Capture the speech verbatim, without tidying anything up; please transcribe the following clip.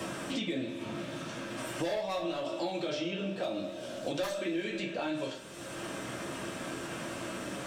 Vorhaben auch engagieren kann. Und das benötigt einfach